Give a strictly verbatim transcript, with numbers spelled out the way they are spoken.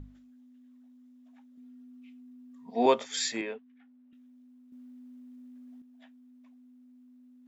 Вот все.